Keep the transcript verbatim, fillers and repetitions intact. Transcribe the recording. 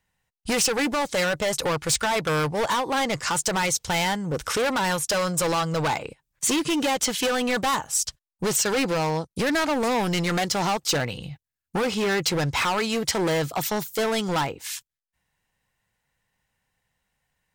Your Cerebral therapist or prescriber will outline a customized plan with clear milestones along the way, so you can get to feeling your best. With Cerebral, you're not alone in your mental health journey. We're here to empower you to live a fulfilling life.